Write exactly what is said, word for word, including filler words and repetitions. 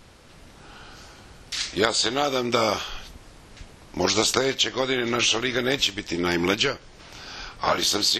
Ja se nadam da možda sledeće godine naša liga neće biti najmlađa, ali sam siguran